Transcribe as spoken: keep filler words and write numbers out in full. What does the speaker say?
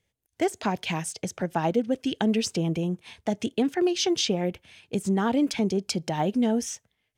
This podcast is provided with the understanding that the information shared is not intended to diagnose,